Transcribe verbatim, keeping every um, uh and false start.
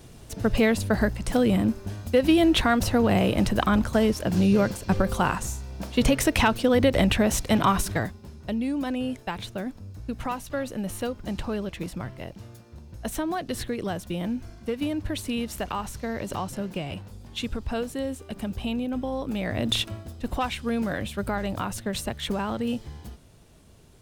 prepares for her cotillion, Vivian charms her way into the enclaves of New York's upper class. She takes a calculated interest in Oscar, a new money bachelor who prospers in the soap and toiletries market. A somewhat discreet lesbian, Vivian perceives that Oscar is also gay. She proposes a companionable marriage to quash rumors regarding Oscar's sexuality